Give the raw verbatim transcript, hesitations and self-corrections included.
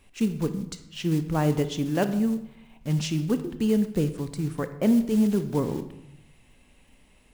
She wouldn't. She replied that she loved you and she wouldn't be unfaithful to you for anything in the world.